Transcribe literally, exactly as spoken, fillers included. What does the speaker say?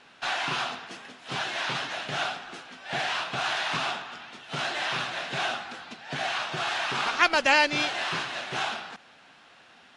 محمد هاني